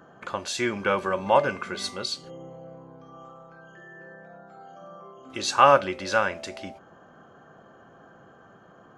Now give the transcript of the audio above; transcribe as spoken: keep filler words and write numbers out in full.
consumed over a modern Christmas, is hardly designed to keep